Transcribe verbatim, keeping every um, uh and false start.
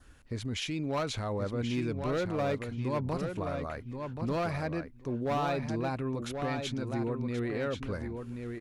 His machine was, however, machine neither bird-like nor butterfly-like, nor, nor had it the wide lateral expansion of the ordinary airplane.